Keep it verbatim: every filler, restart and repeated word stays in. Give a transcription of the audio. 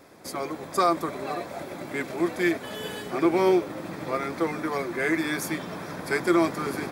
చాలా ఉత్సాహంతో ఉన్నారు. మీ పూర్తి అనుభవం వారంతా ఉండి వాళ్ళని గైడ్ చేసి చైతన్యవంతం చేసి